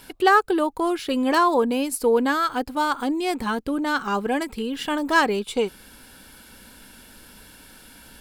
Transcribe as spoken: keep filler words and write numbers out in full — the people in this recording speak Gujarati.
કેટલાક લોકો શિંગડાઓને સોના અથવા અન્ય ધાતુના આવરણથી શણગારે છે.